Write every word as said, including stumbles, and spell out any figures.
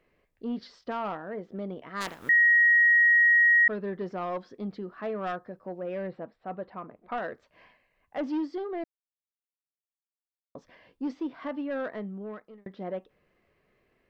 Each star is many atoms, further dissolves into hierarchical layers of subatomic parts. As you zoom in, you see heavier and more energetic.